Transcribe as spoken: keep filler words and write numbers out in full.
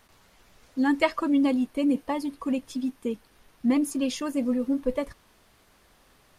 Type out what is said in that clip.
L'intercommunalité n'est pas une collectivité, même si les choses évolueront peut-être.